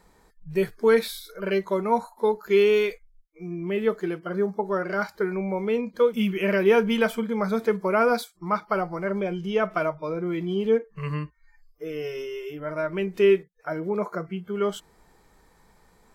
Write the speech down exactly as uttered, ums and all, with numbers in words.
Después reconozco que medio que le perdí un poco el rastro en un momento y en realidad vi las últimas dos temporadas más para ponerme al día para poder venir. Uh-huh. eh, y verdaderamente algunos capítulos